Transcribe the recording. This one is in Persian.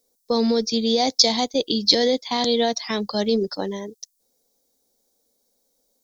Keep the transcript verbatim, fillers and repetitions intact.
با مدیریت جهت ایجاد تغییرات همکاری می‌کنند.